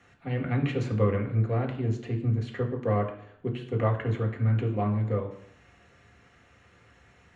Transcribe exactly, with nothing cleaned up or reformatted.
I am anxious about him and glad he is taking this trip abroad, which the doctors recommended long ago.